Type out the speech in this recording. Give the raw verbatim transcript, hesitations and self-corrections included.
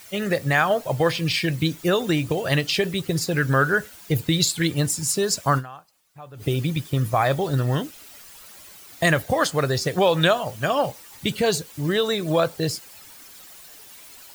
saying that now abortion should be illegal and it should be considered murder if these three instances are not how the baby became viable in the womb? And of course, what do they say? Well, no, no, because really what this